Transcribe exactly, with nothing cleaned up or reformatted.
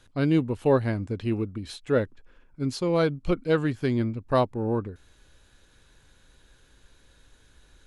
I knew beforehand that he would be strict, and so I'd put everything into proper order.